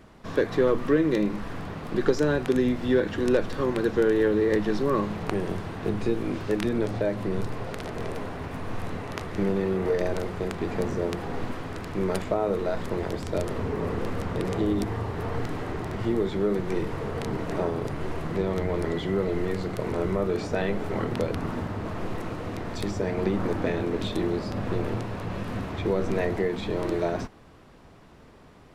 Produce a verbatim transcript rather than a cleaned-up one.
Affect your upbringing, because then I believe you actually left home at a very early age as well. Yeah, it didn't. It didn't affect me in any way, I don't think, because um, my father left when I was seven, and he he was really the uh, the only one that was really musical. My mother sang for him, but she sang lead in the band, but she was, you know, she wasn't that good. She only lasted